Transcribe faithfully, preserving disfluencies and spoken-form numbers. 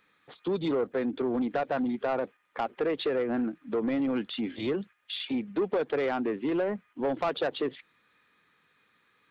studiilor pentru unitatea militară ca trecere în domeniul civil și după trei ani de zile vom face acest